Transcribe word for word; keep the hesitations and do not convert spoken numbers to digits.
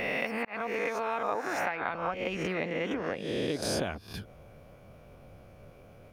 and I don't think there's a lot of oversight on what they do individually. Except